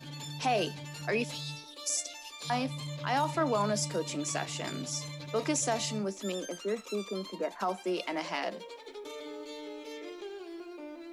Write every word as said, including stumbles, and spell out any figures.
Hey, are you life? I offer wellness coaching sessions. Book a session with me if you're seeking to get healthy and ahead.